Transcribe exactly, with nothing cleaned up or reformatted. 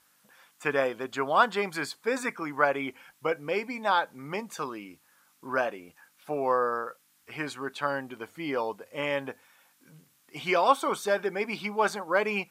today, that Ja'Wuan James is physically ready, but maybe not mentally ready for his return to the field. And he also said that maybe he wasn't ready